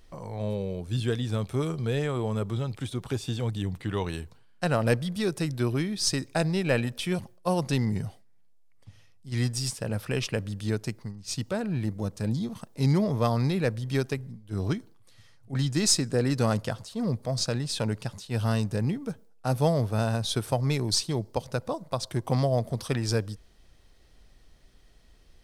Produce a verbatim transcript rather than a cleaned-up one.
on visualise un peu, mais on a besoin de plus de précision, Guillaume Cullorier. Alors, la bibliothèque de rue, c'est amener la lecture hors des murs. Il existe à la Flèche la bibliothèque municipale, les boîtes à livres, et nous, on va emmener la bibliothèque de rue, où l'idée, c'est d'aller dans un quartier. On pense aller sur le quartier Rhin et Danube. Avant, on va se former aussi au porte-à-porte, parce que comment rencontrer les habitants ?